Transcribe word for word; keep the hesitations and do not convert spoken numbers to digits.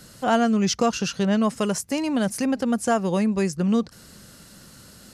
ראה לנו לשכוח ששכנינו הפלסטינים מנצלים את המצב ורואים בו הזדמנות